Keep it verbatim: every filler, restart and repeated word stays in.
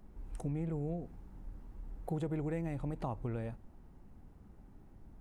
กูไม่รู้กูจะไปรู้ได้ไงเขาไม่ตอบกูเลยอะ